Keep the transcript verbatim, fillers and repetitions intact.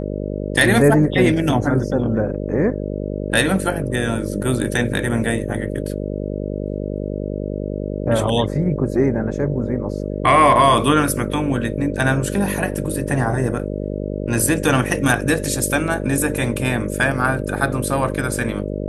تقريبا في البداية دي اللي واحد جاي كانت في منه او حاجه زي كده. مسلسل ايه. تقريبا في واحد جاي- جزء تاني تقريبا جاي حاجه كده. مش آه، هو عارف. في جزئين، انا شايف جزئين اصلا. اه اه دول انا سمعتهم والاتنين. انا المشكله حرقت الجزء التاني عليا بقى. نزلته انا ملحق ما قدرتش استنى، نزل كان كام فاهم، قعدت حد مصور كده سينما.